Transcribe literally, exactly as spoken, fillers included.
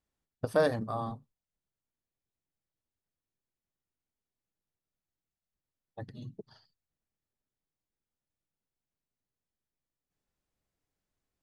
انت فاهم؟ اه. اكيد.